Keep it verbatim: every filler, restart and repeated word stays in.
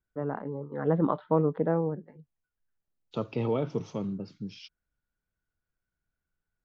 لا لا، يعني لازم اطفال وكده ولا ايه؟ طب كهواية فور فن بس مش